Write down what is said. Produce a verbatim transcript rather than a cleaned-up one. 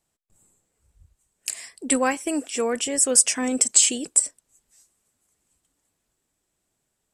Do I think Georges was trying to cheat?